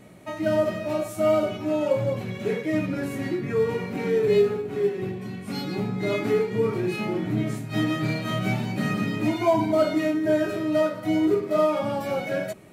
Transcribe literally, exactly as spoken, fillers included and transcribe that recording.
¿Qué ha pasado? ¿De qué me sirvió quererte si nunca me correspondiste? Tu mamá tienes la culpa de